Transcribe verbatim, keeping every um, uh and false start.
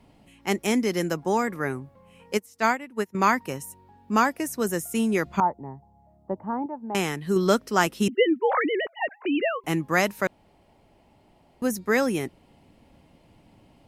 and ended in the boardroom. It started with Marcus. Marcus was a senior partner, the kind of man who looked like he'd been born in a tuxedo and bred for... He was brilliant.